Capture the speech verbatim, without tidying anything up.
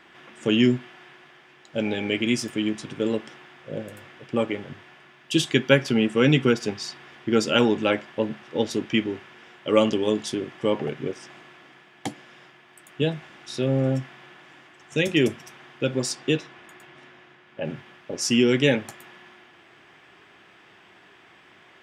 for you and uh, make it easy for you to develop uh, a plugin. Just get back to me for any questions, because I would like also people around the world to cooperate with. Yeah, so uh, thank you. That was it, and I'll see you again.